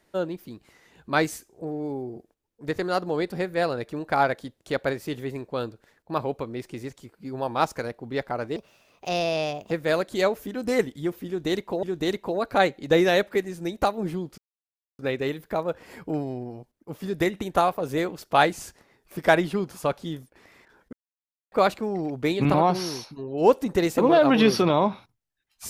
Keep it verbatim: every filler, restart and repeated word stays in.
enfim. Mas o... em determinado momento revela, né, que um cara que, que aparecia de vez em quando com uma roupa meio esquisita, que, e uma máscara, né, cobria a cara dele, é... revela que é o filho dele, e o filho dele com o filho dele com a Kai. E daí na época eles nem estavam juntos, né, e daí ele ficava, o, o filho dele tentava fazer os pais ficarem juntos, só que eu acho que o Ben ele tava com, com outro interesse. Eu não lembro disso, não.